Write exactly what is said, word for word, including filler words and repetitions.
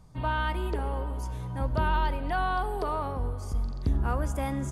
Nobody knows, nobody knows. And I was dancing.